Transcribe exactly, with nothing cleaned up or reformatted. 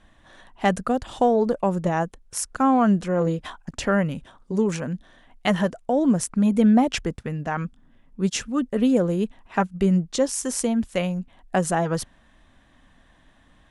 had got hold of that scoundrelly attorney, Luzhin, and had almost made a match between them, which would really have been just the same thing as I was